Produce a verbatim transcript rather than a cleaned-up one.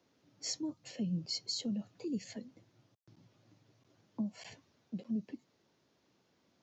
smartphones sur leur téléphone. Enfin, dans le petit